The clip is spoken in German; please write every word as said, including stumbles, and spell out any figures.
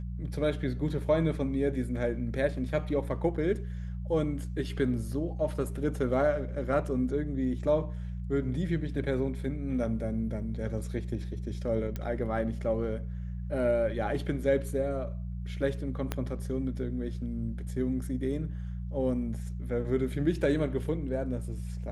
zum Beispiel gute Freunde von mir, die sind halt ein Pärchen, ich habe die auch verkuppelt und ich bin so auf das dritte Rad und irgendwie, ich glaube, würden die für mich eine Person finden, dann, dann, dann wäre das richtig, richtig toll. Und allgemein, ich glaube, äh, ja, ich bin selbst sehr schlecht in Konfrontation mit irgendwelchen Beziehungsideen und würde für mich da jemand gefunden werden, das ist klar.